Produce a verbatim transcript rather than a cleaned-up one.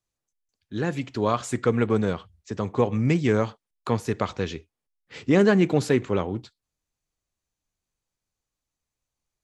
La victoire, c'est comme le bonheur. C'est encore meilleur quand c'est partagé. Et un dernier conseil pour la route.